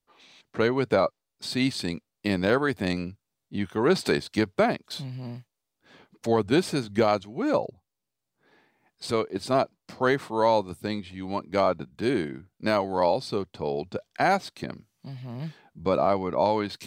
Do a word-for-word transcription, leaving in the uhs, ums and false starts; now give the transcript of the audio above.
Pray without ceasing. In everything, Eucharistes, give thanks. Mm-hmm. For this is God's will. So it's not pray for all the things you want God to do. Now, we're also told to ask him. Mm-hmm. But I would always